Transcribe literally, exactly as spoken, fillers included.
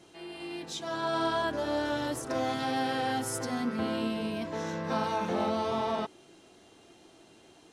Each other's destiny.